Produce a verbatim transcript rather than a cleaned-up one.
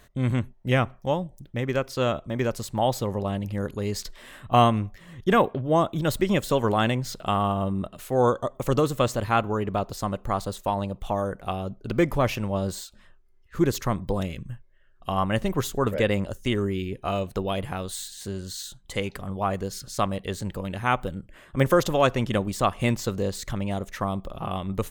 Mm-hmm. Yeah. Well, maybe that's a maybe that's a small silver lining here at least. Um, you know, one, you know, speaking of silver linings, um, for for those of us that had worried about the summit process falling apart, uh, the big question was, who does Trump blame? Um, and I think we're sort of right. getting a theory of the White House's take on why this summit isn't going to happen. I mean, first of all, I think, you know, we saw hints of this coming out of Trump um, bef-